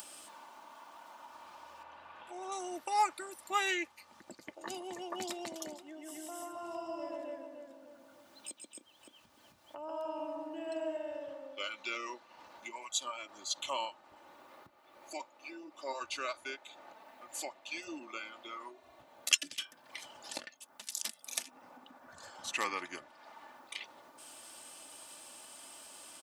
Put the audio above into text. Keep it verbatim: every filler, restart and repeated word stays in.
Oh, fuck, earthquake! Oh, you, you oh, no. Lando, your time has come. Fuck you, car traffic. And fuck you, Lando. Let's try that again.